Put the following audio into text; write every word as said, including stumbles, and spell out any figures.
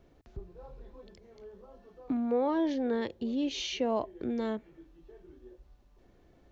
можно еще на